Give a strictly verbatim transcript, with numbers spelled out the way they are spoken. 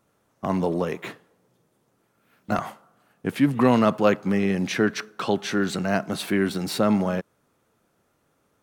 on the lake. Now, if you've grown up like me in church cultures and atmospheres in some way,